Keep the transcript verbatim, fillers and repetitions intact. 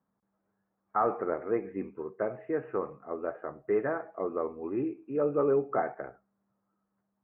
Altres recs d'importància són el de Sant Pere, el del Molí i el de Leucata.